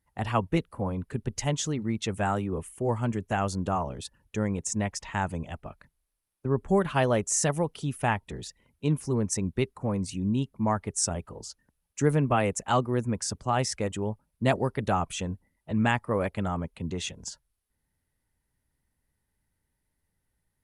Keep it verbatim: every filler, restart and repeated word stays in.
at how Bitcoin could potentially reach a value of four hundred thousand dollars during its next halving epoch. The report highlights several key factors influencing Bitcoin's unique market cycles, driven by its algorithmic supply schedule, network adoption, and macroeconomic conditions.